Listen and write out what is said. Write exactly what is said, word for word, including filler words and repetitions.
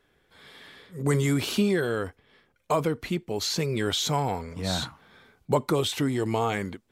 When you hear other people sing your songs, yeah. what goes through your mind?